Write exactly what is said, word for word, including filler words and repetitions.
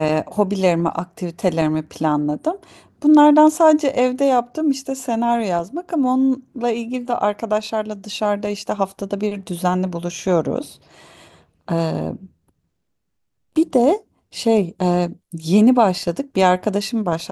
Eee, hobilerimi, aktivitelerimi planladım. Bunlardan sadece evde yaptığım işte senaryo yazmak ama onunla ilgili de arkadaşlarla dışarıda işte haftada bir düzenli buluşuyoruz. Eee, Bir de şey, eee, yeni başladık. Bir arkadaşım başlattı.